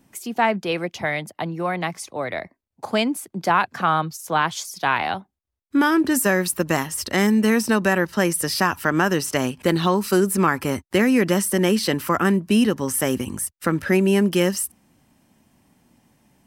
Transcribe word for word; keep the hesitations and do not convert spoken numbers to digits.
sixty-five day returns on your next order. Quince.com slash style. Mom deserves the best, and there's no better place to shop for Mother's Day than Whole Foods Market. They're your destination for unbeatable savings, from premium gifts